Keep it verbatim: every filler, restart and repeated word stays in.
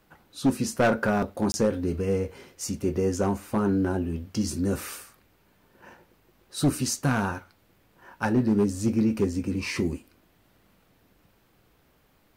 Soufistar ka concert de be cité des enfants na le dix-neuf. Soufistar ale de be zigiri ke zigiri show.